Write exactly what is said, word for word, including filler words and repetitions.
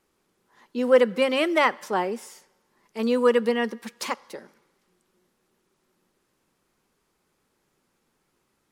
You would have been in that place, and you would have been the protector.